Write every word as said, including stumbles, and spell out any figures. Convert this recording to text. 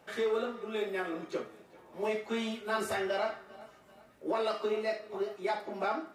xéewalam du leen ñaan la muccam mooy kuy naan sàngara wala kuy lekk yàpp mbaam